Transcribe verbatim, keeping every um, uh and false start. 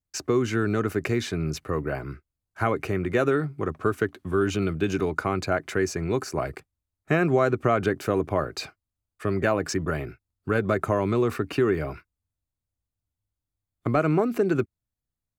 Exposure Notifications Program, how it came together, what a perfect version of digital contact tracing looks like, and why the project fell apart. From Galaxy Brain, read by Carl Miller for Curio. About a month into the